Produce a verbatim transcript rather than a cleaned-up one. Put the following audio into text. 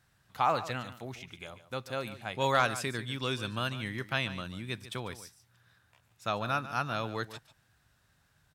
College, they don't enforce you to go. They'll tell you, hey. Well, right, it's either you losing money or you're paying money. You get the choice. So when I, I know we're... T-